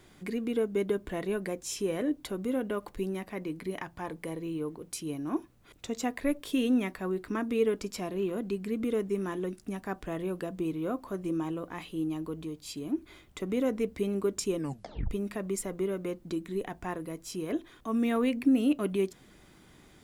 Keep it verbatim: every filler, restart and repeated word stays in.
Digri biro bedo prariyo gachiel to biro dok piny nyaka digri apar gariyo gotieno. To chakre kiny nyaka wik mabiro tich ariyo, digri biro dhi malo nyaka prariyo gabiriyo kodhi malo ahinya godiechieng'. To biro dhi piny gotieno. Piny kabisa biro bet digri apar gachiel. Omiyo wigni odiechieng'